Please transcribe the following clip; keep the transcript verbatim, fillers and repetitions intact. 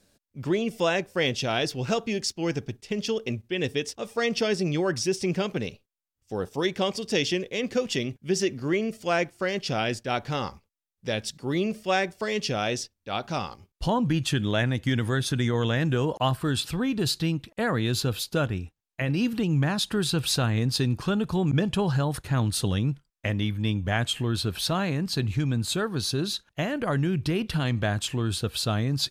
Green Flag Franchise will help you explore the potential and benefits of franchising your existing company. For a free consultation and coaching, visit green flag franchise dot com. That's green flag franchise dot com. Palm Beach Atlantic University Orlando offers three distinct areas of study: an evening Master's of Science in Clinical Mental Health Counseling, an evening Bachelor's of Science in Human Services, and our new daytime Bachelor's of Science